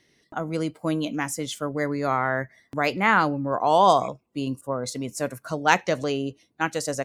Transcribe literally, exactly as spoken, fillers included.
a really poignant message for where we are right now when we're all being forced. I mean, sort of collectively, not just as a